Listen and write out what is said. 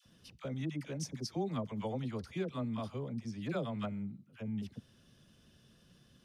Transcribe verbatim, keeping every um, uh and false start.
ich bei mir die Grenze gezogen habe und warum ich auch Triathlon mache und diese Jedermann-Rennen nicht